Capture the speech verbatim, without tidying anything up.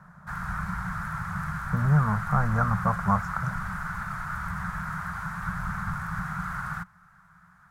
Мне нужна Яна Поплавская.